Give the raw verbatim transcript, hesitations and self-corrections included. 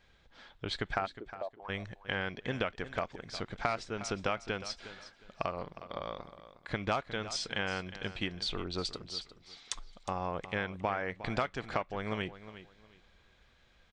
There's capacitive coupling and inductive coupling. So capacitance, inductance, uh, uh, conductance, and impedance or resistance. Uh, and by conductive coupling, let me